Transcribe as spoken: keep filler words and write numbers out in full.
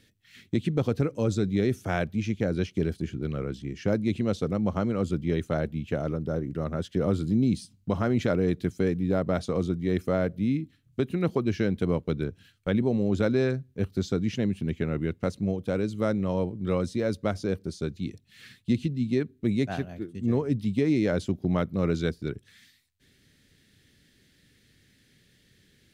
یکی به خاطر آزادی‌های فردیشه که ازش گرفته شده ناراضیه. شاید یکی مثلا با همین آزادی‌های فردی که الان در ایران هست که آزادی نیست، با همین شرایط فعلی در بحث آزادی‌های فردی بتونه خودش رو انطباق بده، ولی با معضل اقتصادیش نمیتونه کنار بیاد، پس معترض و ناراضی از بحث اقتصادیه. یکی دیگه به یک نوع دیگه ای از حکومت نارضایتی داره.